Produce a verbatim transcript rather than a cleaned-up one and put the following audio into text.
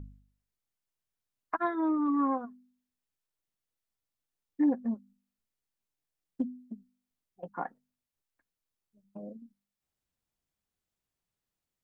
ああ。うんうん。うんうん。はいはい。うん。